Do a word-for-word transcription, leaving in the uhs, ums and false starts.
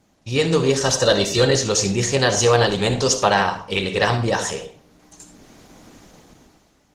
Siguiendo viejas tradiciones, los indígenas llevan alimentos para el gran viaje.